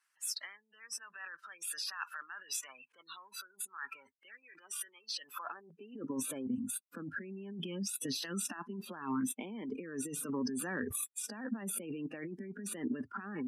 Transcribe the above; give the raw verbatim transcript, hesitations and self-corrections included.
And there's no better place to shop for Mother's Day than Whole Foods Market. They're your destination for unbeatable savings. From premium gifts to show-stopping flowers and irresistible desserts. Start by saving thirty-three percent with Prime